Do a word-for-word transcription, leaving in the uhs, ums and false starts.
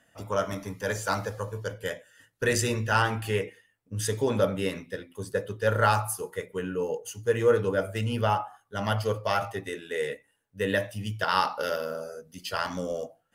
particolarmente interessante proprio perché presenta anche un secondo ambiente, il cosiddetto terrazzo, che è quello superiore dove avveniva la maggior parte delle, delle attività, eh, diciamo,